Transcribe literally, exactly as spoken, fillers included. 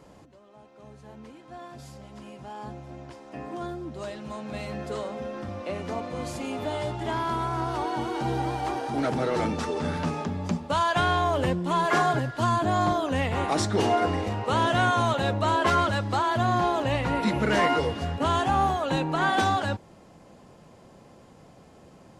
La cosa mi va se mi va, quando è il momento e dopo si vedrà. Una parola ancora. Parole, parole, parole. Ascoltami. Parole, parole, parole. Ti prego. Parole, parole.